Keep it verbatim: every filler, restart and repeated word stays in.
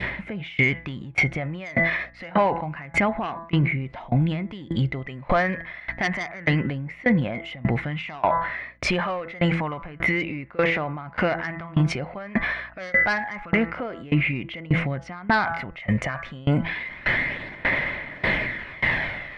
费时第一次见面，随后公开交往，并于同年底一度订婚，但在二零零四年宣布分手。其后，珍妮佛·罗佩兹与歌手马克·安东尼结婚，而班·艾弗列克也与珍妮佛·加纳组成家庭。